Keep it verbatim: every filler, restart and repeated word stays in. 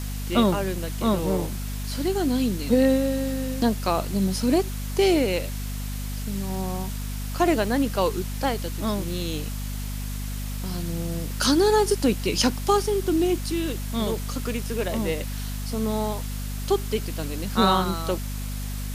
ってあるんだけど、うんうん、それがないんだよね。なんかでもそれってその彼が何かを訴えた時に、うん、あの必ずと言って ひゃくパーセント 命中の確率ぐらいで、うん、その取っていってたんだよね、不安と